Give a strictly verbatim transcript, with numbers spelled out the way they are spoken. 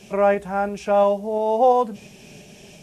right hand shall hold